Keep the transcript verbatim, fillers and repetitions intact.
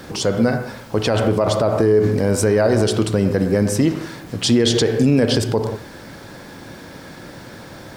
potrzebne, chociażby warsztaty z A I, ze sztucznej inteligencji, czy jeszcze inne, czy spod...